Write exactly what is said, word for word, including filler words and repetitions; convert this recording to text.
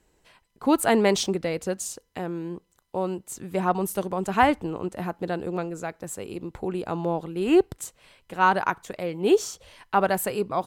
kurz einen Menschen gedatet ähm, und wir haben uns darüber unterhalten und er hat mir dann irgendwann gesagt, dass er eben Polyamor lebt, gerade aktuell nicht, aber dass er eben auch